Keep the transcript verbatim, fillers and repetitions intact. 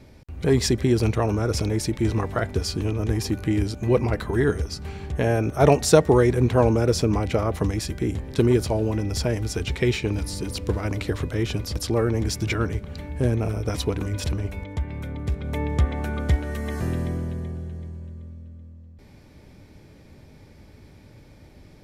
A C P is internal medicine. A C P is my practice. You know, A C P is what my career is. And I don't separate internal medicine, my job, from A C P. To me, it's all one and the same. It's education, it's, it's providing care for patients, it's learning, it's the journey. And uh, that's what it means to me.